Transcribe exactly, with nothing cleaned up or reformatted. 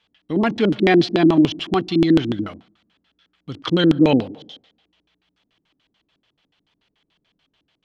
I went to Afghanistan almost twenty years ago with clear goals.